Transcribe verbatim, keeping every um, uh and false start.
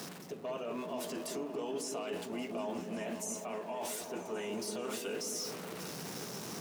The bottom of the two goal side rebound nets are off the playing surface.